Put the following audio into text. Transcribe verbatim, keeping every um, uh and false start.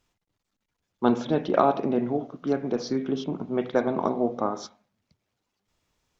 Man findet die Art in den Hochgebirgen des südlichen und mittleren Europas.